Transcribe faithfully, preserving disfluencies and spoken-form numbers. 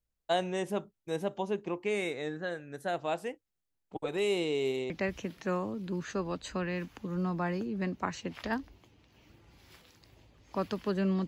en esa, en esa pose, creo que en esa, en esa fase puede. এটার ক্ষেত্রেও দুশো বছরের পুরনো বাড়ি, ইভেন পাশেরটা কত প্রজন্ম